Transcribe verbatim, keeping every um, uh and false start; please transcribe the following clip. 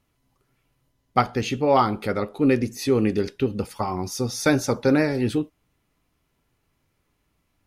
Partecipò anche ad alcune edizioni del Tour de France senza ottenere risultati.